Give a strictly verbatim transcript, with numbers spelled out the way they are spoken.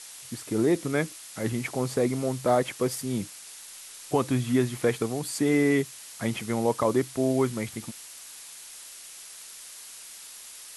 o esqueleto, né? A gente consegue montar, tipo assim, quantos dias de festa vão ser. A gente vê um local depois, mas tem que